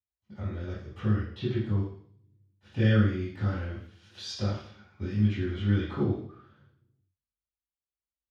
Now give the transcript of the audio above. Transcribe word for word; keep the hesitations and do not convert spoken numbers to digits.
I don't know, like the prototypical fairy kind of stuff. The imagery was really cool.